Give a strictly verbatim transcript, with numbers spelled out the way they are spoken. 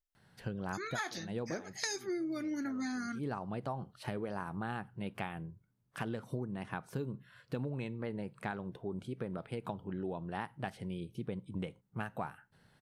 เชิงลับจากนโยบายที่เราไม่ต้องใช้เวลามากในการคัดเลือกหุ้นนะครับซึ่งจะมุ่งเน้นไปในการลงทุนที่เป็นประเภทกองทุนรวมและดัชนีที่เป็นอินเด็กซ์มากกว่า